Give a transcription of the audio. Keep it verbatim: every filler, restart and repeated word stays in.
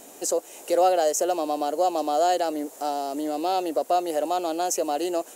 Eso, quiero agradecerle a mamá Margot, a mamá Daira, a mi, a mi mamá, a mi papá, a mis hermanos, a Nancy, a Marino,